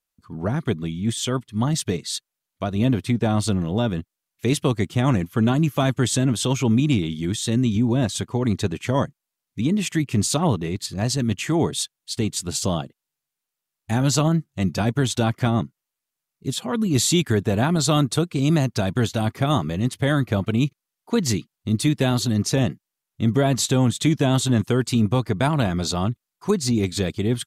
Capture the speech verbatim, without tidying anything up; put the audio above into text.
rapidly usurped MySpace. By the end of two thousand eleven, Facebook accounted for ninety-five percent of social media use in the U S, according to the chart. The industry consolidates as it matures, states the slide. Amazon and Diapers dot com. It's hardly a secret that Amazon took aim at Diapers dot com and its parent company, Quidsi, in two thousand ten. In Brad Stone's two thousand thirteen book about Amazon, Quidsi executives